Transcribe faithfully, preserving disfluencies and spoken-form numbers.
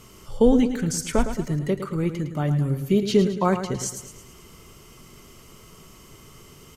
wholly constructed and decorated by Norwegian artists.